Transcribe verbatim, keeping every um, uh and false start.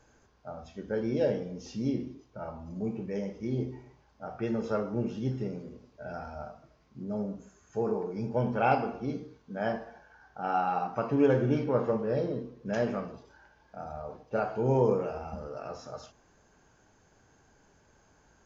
A Secretaria em si está muito bem aqui, apenas alguns itens ah, não foram encontrados aqui, né? A patrulha agrícola também, né, Jonas? Ah, o trator, as... as